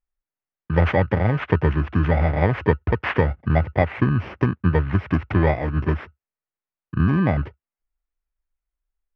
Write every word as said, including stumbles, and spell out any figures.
Was erdreistet es ist, dieser Heraus, der Texter, nach Parfüm stinkender Wichtigtour eigentlich? Niemand.